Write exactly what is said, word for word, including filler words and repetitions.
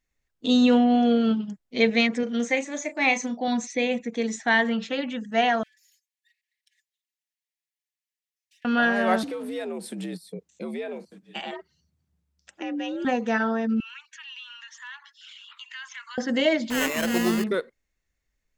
em um evento, não sei se você conhece, um concerto que eles fazem cheio de vela, Ah, eu uma... acho que eu vi anúncio disso. Eu vi anúncio disso. É bem legal, é muito lindo, sabe? Então, assim, eu gosto desde... Era com música,